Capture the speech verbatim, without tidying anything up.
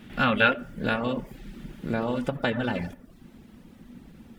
อ้าวแล้วแล้วแล้วต้องไปเมื่อไหร่อ่ะ